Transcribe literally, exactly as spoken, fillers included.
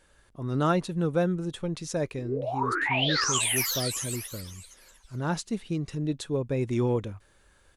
On the night of November the twenty-second, he was communicated with by telephone and asked if he intended to obey the order.